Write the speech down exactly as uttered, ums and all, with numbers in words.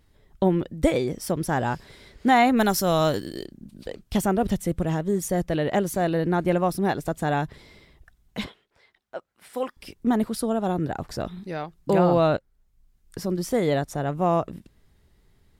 om dig som så här, nej men alltså Cassandra har betett sig på det här viset, eller Elsa eller Nadja eller vad som helst, att så här, folk, människor sårar varandra också. Ja. Och ja. som du säger, att så här, vad,